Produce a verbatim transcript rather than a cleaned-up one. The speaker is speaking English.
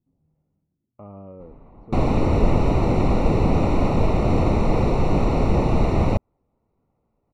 Uh, so